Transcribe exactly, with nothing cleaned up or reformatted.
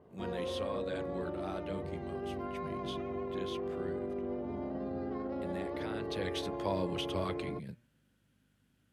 when they saw that word adokimos, which means disapproved. In that context that Paul was talking in,